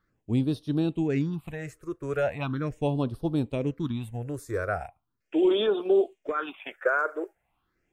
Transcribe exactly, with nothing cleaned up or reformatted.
O investimento em infraestrutura é a melhor forma de fomentar o turismo no Ceará. Turismo qualificado